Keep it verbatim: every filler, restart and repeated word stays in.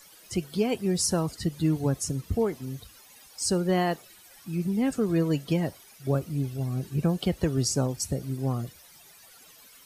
to get yourself to do what's important so that you never really get what you want. You don't get the results that you want.